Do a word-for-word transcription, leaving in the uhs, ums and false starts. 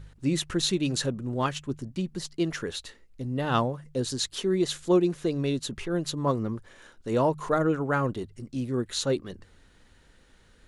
These proceedings had been watched with the deepest interest, and now, as this curious floating thing made its appearance among them, they all crowded around it in eager excitement.